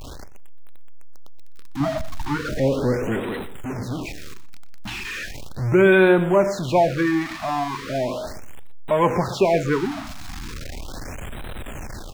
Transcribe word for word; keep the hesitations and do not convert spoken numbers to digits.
Ouais, ouais, ouais, ouais. Ben, moi, si j'avais à, à, à repartir à zéro,